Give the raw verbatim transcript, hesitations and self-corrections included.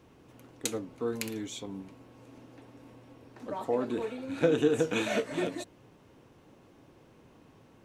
I'm gonna bring you some accordion. accordion?